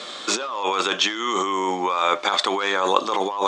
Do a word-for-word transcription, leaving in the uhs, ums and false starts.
Zell was a Jew who uh, passed away a little while